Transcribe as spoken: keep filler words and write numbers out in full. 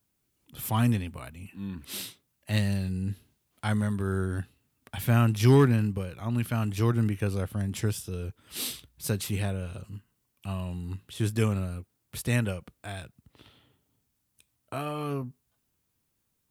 find anybody. Mm. And I remember I found Jordan, but I only found Jordan because our friend Trista said she had a, um, she was doing a stand up at, uh,